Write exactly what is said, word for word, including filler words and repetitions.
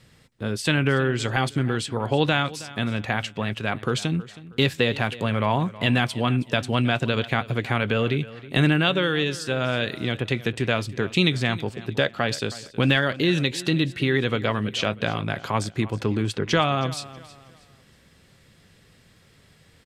uh, senators or House members who are holdouts, and then attach blame to that person if they attach blame at all. And that's one that's one method of account of accountability. And then another is uh, you know, to take the two thousand thirteen example with the debt crisis, when there is an extended period of a government shutdown that causes people to lose their jobs,